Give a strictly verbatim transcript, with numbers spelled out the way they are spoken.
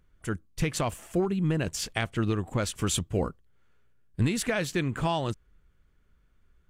takes off forty minutes after the request for support. And these guys didn't call and